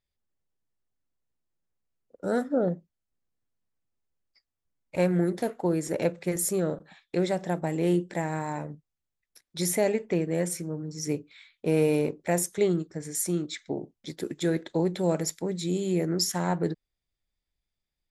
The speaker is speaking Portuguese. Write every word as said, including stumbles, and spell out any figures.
Aham. É muita coisa. É porque assim, ó, eu já trabalhei para de C L T, né? Assim, vamos dizer, é, para as clínicas, assim, tipo, de, tu- de oito, oito horas por dia, no sábado.